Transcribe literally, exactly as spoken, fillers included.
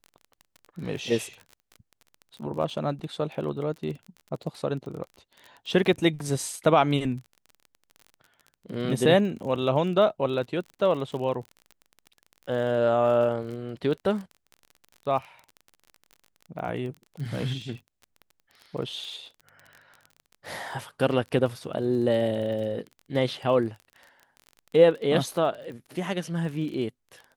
مش اسأل. اصبر بقى عشان اديك سؤال حلو دلوقتي. هتخسر انت دلوقتي. شركة لexus تبع مين؟ مم، دي نيسان ولا هوندا ولا تويوتا ولا سوبارو؟ آه... تويوتا. صح. لعيب. ماشي. خش. هفكر لك كده في سؤال. آه، ماشي هقول لك. ايه يا ها. اسطى، في حاجه اسمها في ثمانية.